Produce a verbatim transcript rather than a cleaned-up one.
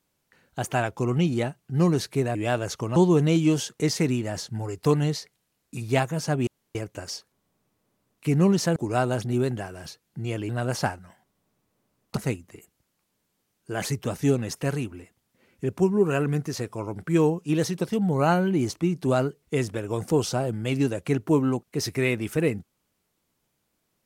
Hasta la coronilla no les queda aviadas con todo en ellos es heridas, moretones y llagas abiertas, que no les han curadas ni vendadas, ni alineadas sano. Aceite. La situación es terrible. El pueblo realmente se corrompió y la situación moral y espiritual es vergonzosa en medio de aquel pueblo que se cree diferente.